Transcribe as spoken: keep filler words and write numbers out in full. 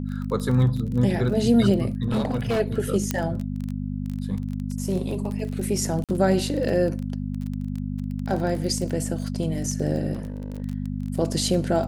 Pode ser muito, muito yeah, mas imagina, final, em qualquer mas profissão, sim. sim, em qualquer profissão, tu vais, uh, ah, vai haver sempre essa rotina, essa, voltas sempre ao,